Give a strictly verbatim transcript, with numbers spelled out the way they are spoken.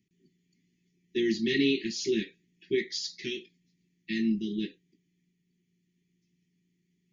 There's many a slip 'twixt cup and the lip.